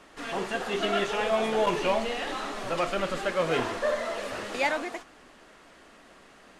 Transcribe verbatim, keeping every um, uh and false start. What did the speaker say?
Koncepcje się mieszają i łączą. Zobaczymy, co z tego wyjdzie. Ja robię tak